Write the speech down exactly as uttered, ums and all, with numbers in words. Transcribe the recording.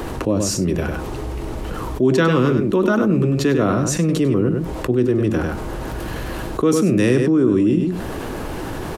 보았습니다. 오 장은 또 다른 문제가 생김을 보게 됩니다. 그것은 내부의